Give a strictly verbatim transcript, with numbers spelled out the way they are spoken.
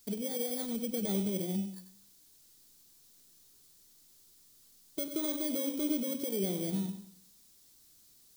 Result आ जाएगा, मुझे तो डाउट हो रहा है। तो तुम अपने दोस्तों से दूर चले जाओगे। हाँ